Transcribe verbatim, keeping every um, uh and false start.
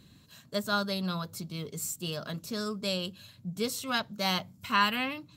That's all they know what to do is steal. Until they disrupt that pattern,